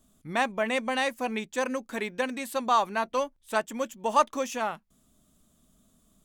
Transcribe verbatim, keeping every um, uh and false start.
ਮੈਂ ਬਣੇ ਬਣਾਏ ਫਰਨੀਚਰ ਨੂੰ ਖ਼ਰੀਦਣ ਦੀ ਸੰਭਾਵਨਾ ਤੋਂ ਸੱਚਮੁੱਚ ਬਹੁਤ ਖੁਸ਼ ਹਾਂ